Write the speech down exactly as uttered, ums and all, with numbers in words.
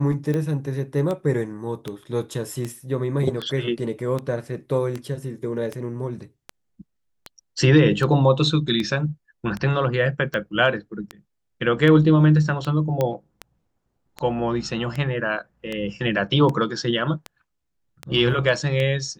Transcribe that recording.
Muy interesante ese tema, pero en motos. Los chasis, yo me imagino que eso Sí, tiene que botarse todo el chasis de una vez en un molde. sí, de hecho con motos se utilizan unas tecnologías espectaculares, porque creo que últimamente están usando como, como diseño genera, eh, generativo, creo que se llama, y ellos lo Ajá. que hacen es